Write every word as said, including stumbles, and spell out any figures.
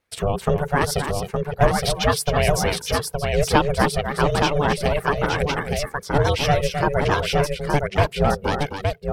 From progressive, from progressive, just the way it is, just the way it is. How progressive, how much you want to pay for insurance, how much coverage options, coverage options,